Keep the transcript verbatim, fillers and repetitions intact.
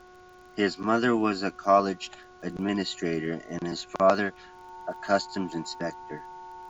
His mother was a college administrator and his father a customs inspector.